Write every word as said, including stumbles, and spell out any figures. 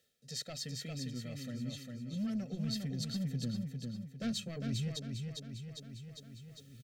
discussing, discussing feelings with our friends, with our friends. We might not always feel as confident. confident. That's why we're here to